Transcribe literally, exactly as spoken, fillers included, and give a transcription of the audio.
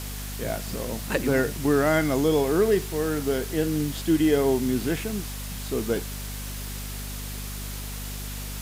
Yeah, so we're on a little early for the in-studio musicians, so that